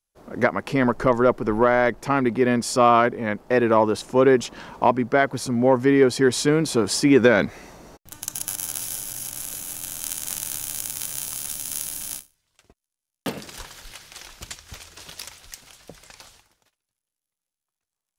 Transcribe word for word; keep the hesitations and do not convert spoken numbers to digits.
I got my camera covered up with a rag. Time to get inside and edit all this footage. I'll be back with some more videos here soon, so see you then.